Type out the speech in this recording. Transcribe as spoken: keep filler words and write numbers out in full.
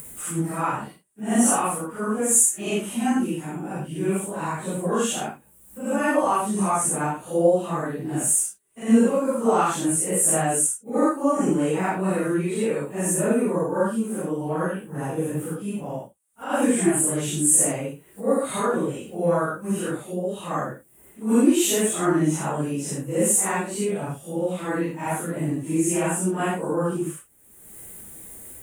from God, meant to offer purpose, and it can become a beautiful act of worship. The Bible often talks about wholeheartedness. In the book of Colossians, it says, "Work willingly at whatever you do, as though you were working for the Lord rather than for people." Other translations say, "Work heartily," or "with your whole heart." When we shift our mentality to this attitude of wholehearted effort and enthusiasm like we're working